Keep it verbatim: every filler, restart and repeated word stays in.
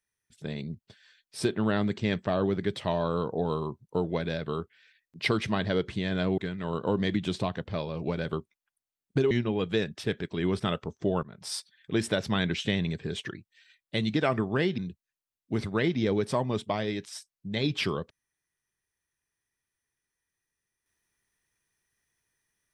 thing, sitting around the campfire with a guitar or or whatever. Church might have a piano or or maybe just a cappella, whatever. But a communal event typically was not a performance. At least that's my understanding of history. And you get onto radio. With radio, it's almost by its nature a